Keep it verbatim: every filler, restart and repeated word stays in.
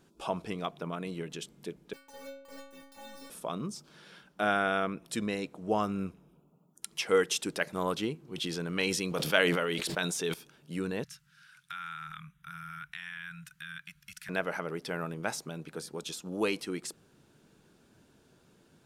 pumping up the money. You're just d- d- funds um, to make one church to technology, which is an amazing but very, very expensive unit. Um, uh, and uh, it, it can never have a return on investment because it was just way too expensive.